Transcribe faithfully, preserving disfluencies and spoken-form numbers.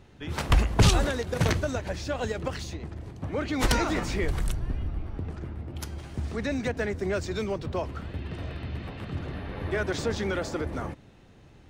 انا اللي دبرت لك هالشغل يا بخشي. I'm working with idiots here. We didn't get anything else. You didn't want to talk. Yeah, they're searching the rest of it now.